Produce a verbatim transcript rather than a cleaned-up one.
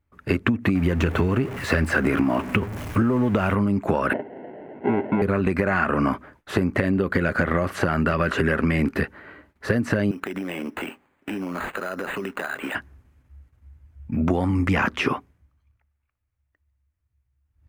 e tutti i viaggiatori, senza dir motto, lo lodarono in cuore e rallegrarono, sentendo che la carrozza andava celermente, senza impedimenti, in una strada solitaria. Buon viaggio.